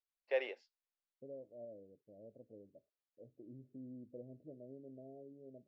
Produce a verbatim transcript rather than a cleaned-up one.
¿Qué harías? Pero, a ver, te hago otra pregunta. Este, y si, por ejemplo, no viene nadie, una